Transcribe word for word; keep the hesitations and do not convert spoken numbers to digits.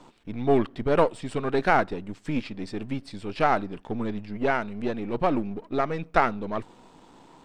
In molti però si sono recati agli uffici dei servizi sociali del comune di Giugliano in via Nillo Palumbo lamentando mal